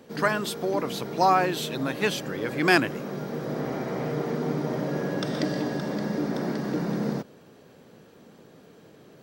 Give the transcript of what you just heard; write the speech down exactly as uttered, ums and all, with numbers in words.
Transport of supplies in the history of humanity.